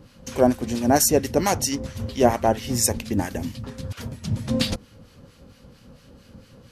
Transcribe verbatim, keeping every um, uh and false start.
Shukrani kujiunga nasi hadi tamati ya habari hizi za kibinadamu.